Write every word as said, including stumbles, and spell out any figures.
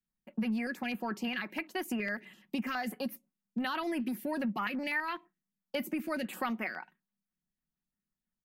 the year twenty fourteen. I picked this year because it's not only before the Biden era, it's before the Trump era.